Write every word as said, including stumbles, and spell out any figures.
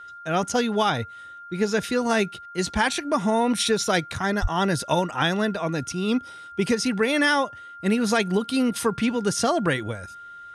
And I'll tell you why. Because I feel like, is Patrick Mahomes just like kind of on his own island on the team? Because he ran out and he was like looking for people to celebrate with.